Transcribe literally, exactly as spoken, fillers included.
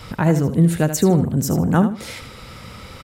Also Inflation und so, ne?